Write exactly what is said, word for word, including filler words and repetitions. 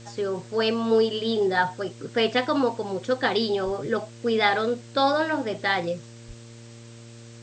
Fue muy linda, fue, fue hecha como con mucho cariño, lo cuidaron todos los detalles.